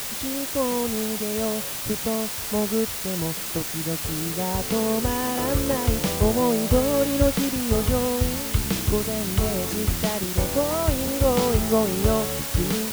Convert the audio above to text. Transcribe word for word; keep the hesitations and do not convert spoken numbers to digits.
地方に逃げようふと潜っても時々が止まらない思い通りの日々をジョイン午前れいじふたりでゴインゴインゴインよ君